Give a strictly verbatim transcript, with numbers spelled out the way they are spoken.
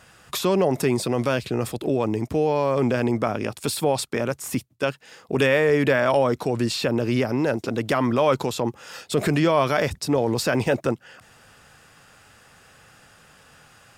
Också någonting som de verkligen har fått ordning på under Henning Berg, att försvarsspelet sitter. Och det är ju det A I K vi känner igen egentligen. Det gamla A I K som, som kunde göra ett noll och sen egentligen